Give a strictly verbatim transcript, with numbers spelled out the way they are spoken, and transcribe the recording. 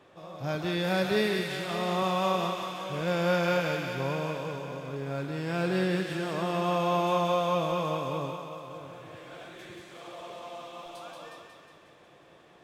علی علی جان ای وای علی علی جان